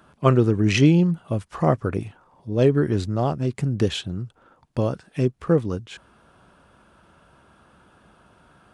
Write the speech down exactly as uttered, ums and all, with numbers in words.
Under the regime of property, labor is not a condition, but a privilege.